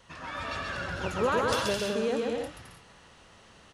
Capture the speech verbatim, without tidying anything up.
A blacksmith here.